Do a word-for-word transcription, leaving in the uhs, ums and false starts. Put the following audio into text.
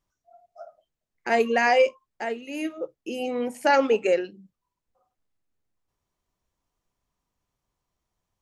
I like I live in San Miguel.